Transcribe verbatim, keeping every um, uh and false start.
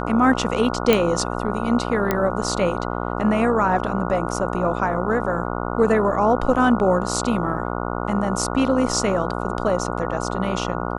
a march of eight days through the interior of the state, and they arrived on the banks of the Ohio River, where they were all put on board a steamer, and then speedily sailed for the place of their destination.